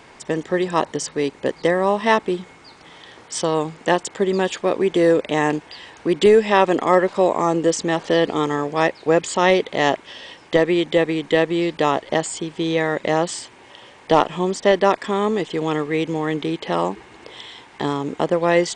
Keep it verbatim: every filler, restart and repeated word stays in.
It's been pretty hot this week, but they're all happy. So that's pretty much what we do, and we do have an article on this method on our website at w w w dot s c v r s dot homestead dot com if you want to read more in detail. Um, otherwise,